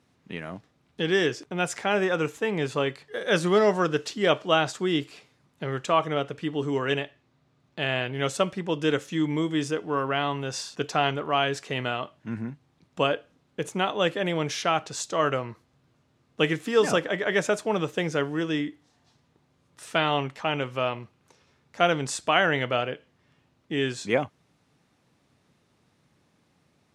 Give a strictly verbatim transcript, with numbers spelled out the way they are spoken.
you know? It is. And that's kind of the other thing is like, as we went over the tee up last week and we were talking about the people who were in it. And, you know, some people did a few movies that were around this, the time that Rise came out. Mm-hmm. But it's not like anyone shot to stardom. Like, it feels no. like, I, I guess that's one of the things I really found kind of, um, kind of inspiring about it is... Yeah.